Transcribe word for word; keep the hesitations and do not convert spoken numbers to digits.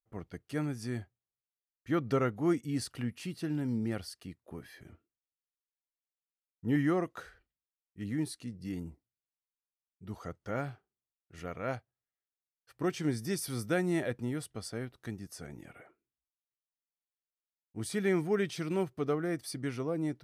Порто Кеннеди пьет дорогой и исключительно мерзкий кофе. Нью-Йорк, июньский день. Духота, жара. Впрочем, здесь, в здании, от нее спасают кондиционеры. Усилием воли Чернов подавляет в себе желание